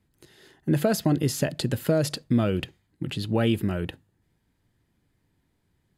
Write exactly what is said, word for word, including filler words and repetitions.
And the first one is set to the first mode, which is wave mode.